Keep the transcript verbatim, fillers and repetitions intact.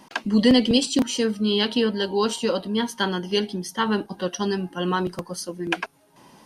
"Budynek mieścił się w niejakiej odległości od miasta nad wielkim stawem otoczonym palmami kokosowymi."